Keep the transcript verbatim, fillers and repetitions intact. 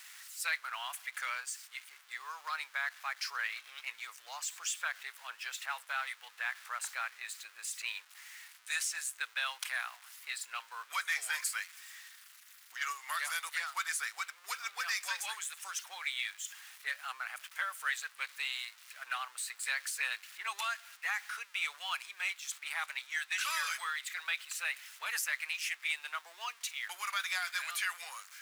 segment off because you, you're a running back by trade, mm-hmm. and you've lost perspective on just how valuable Dak Prescott is to this team. This is the bell cow, is number What did the exec say? You know, Mark yeah, Sanders, yeah. what did they say? What, what, what, yeah, did what, what was the first quote he used? Yeah, I'm going to have to paraphrase it, but the anonymous exec said, you know what? Dak could be a one. He may just be having a year this could. year where he's going to make you say, wait a second, he should be in the number one tier. But what about the guys that you were know? tier one?